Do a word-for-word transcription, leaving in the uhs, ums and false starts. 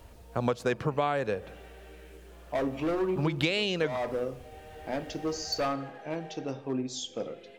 how much they provided. All glory and we gain to the Father, and to the Son, and to the Holy Spirit.